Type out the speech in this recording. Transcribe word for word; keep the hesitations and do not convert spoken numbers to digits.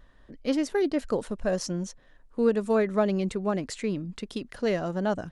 It is very difficult for persons who would avoid running into one extreme to keep clear of another.